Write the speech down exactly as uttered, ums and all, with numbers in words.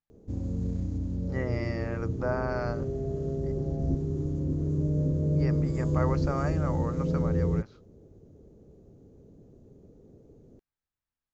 Mierda. ¿Y en Villa pago esa vaina o él no se maría por eso?